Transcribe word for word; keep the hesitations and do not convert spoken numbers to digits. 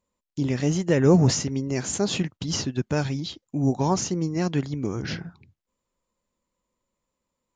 Il réside alors au séminaire Saint-Sulpice de Paris ou au Grand Séminaire de Limoges.